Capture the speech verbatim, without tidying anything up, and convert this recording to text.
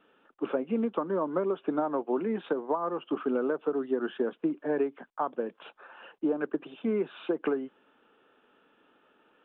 που θα γίνει το νέο μέλος στην Άνω Βουλή σε βάρος του φιλελεύθερου γερουσιαστή Έρικ Άμπετς. Η ανεπιτυχής εκλογική